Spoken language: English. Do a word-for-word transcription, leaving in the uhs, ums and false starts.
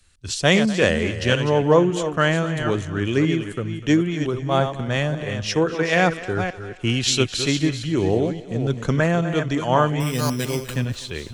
The same day, General Rosecrans was relieved from duty with my command, and shortly after, he succeeded Buell in the command of the army in Middle Tennessee.